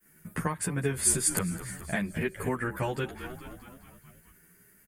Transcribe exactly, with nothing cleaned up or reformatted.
approximative system, and Pitt Corder called it